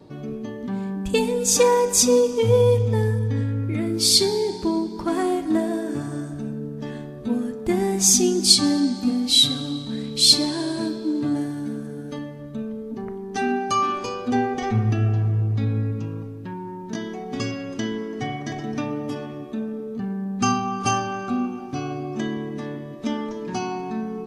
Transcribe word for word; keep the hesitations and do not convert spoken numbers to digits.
天下起雨了，人是不快乐，我的心真的受伤了。